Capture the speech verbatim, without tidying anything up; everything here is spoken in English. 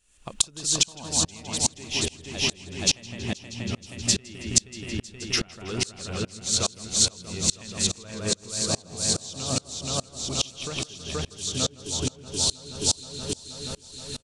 Up to this time, the expedition had the travellers had suffered the intense glare of snow, which threatened the snow line.